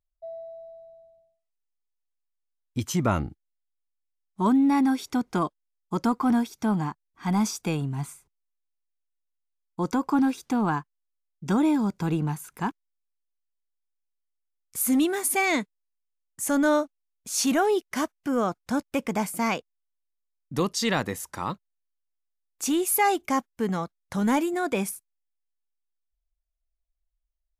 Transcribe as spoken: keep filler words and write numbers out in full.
いちばん、女の人と男の人が話しています。男の人はどれを取りますか？すみません。その白いカップを取ってください。どちらですか？小さいカップの隣のです。